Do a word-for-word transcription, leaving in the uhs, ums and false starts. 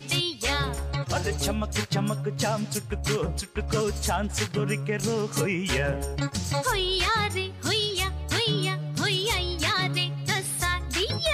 अरे चमक चमक चाम चुटको चुटको चांस गोरी के रो होइया होइया रे होइया होइया होइया रे कसा दिया।